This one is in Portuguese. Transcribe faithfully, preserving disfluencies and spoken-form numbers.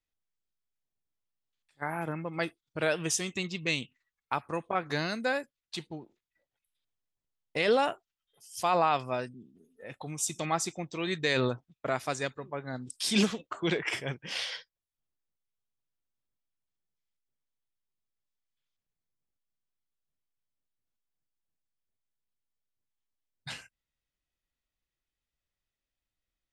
Caramba, mas para ver se eu entendi bem, a propaganda, tipo, ela falava, é como se tomasse controle dela para fazer a propaganda. Que loucura, cara.